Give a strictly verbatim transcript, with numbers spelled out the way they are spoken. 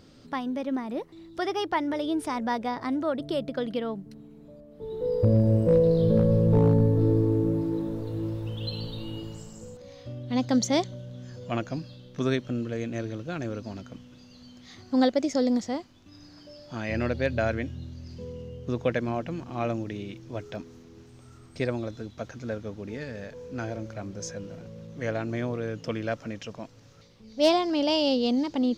பயன்பெறுமாறு புதுகை பண்பலையின் சார்பாக அன்போடு கேட்டுக்கொள்கிறோம். வணக்கம் சார். வணக்கம். புதுகை பண்பலை நேயர்களுக்கு அனைவருக்கும் வணக்கம். உங்களை பற்றி சொல்லுங்கள் சார். என்னோடய பேர் டார்வின். புதுக்கோட்டை மாவட்டம் ஆலங்குடி வட்டம் கீரமங்கலத்துக்கு பக்கத்தில் இருக்கக்கூடிய நகரம் கிராமத்தை சேர்ந்தவன். வேளாண்மையும் ஒரு தொழிலாக பண்ணிகிட்ருக்கோம். வேளாண்மையில் என்ன பண்ணிகிட்ருக்கீங்க?